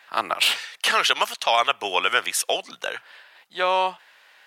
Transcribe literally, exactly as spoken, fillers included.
annars. Kanske man får ta anaboler vid en viss ålder. Ja,